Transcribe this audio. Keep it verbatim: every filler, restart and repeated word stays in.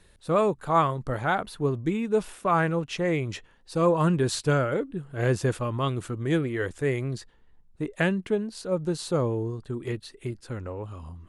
So calm, perhaps, will be the final change, so undisturbed, as if among familiar things, the entrance of the soul to its eternal home.